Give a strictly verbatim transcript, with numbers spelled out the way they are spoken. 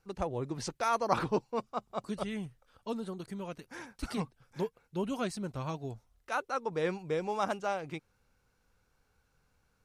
그렇다고 월급에서 까더라고. 그치. 어느 정도 규모가 돼. 특히 노, 노조가 있으면 더 하고. 깠다고 메, 메모만 한 장